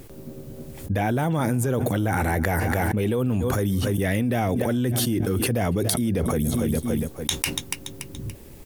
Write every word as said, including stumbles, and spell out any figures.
Da alama an zira kwallo a raga mai launin fari yayin da kwallo ke dauke da baki da fari.